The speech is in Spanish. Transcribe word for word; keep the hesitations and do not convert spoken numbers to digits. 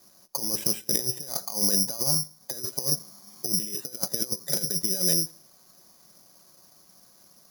Como su experiencia aumentaba, Telford utilizó el acero repetidamente.